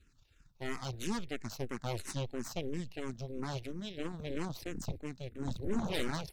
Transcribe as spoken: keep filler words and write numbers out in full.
A dívida que a Santa Casa tinha com o Samir, que era de mais de um milhão, um milhão cento e cinquenta e dois mil reais,